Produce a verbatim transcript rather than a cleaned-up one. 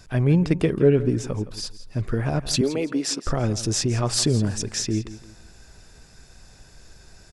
I mean to get rid of these hopes, and perhaps you may be surprised to see how soon I succeed.